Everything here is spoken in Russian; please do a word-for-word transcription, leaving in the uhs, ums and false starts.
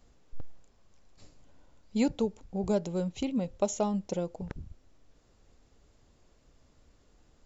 ютуб угадываем фильмы по саундтреку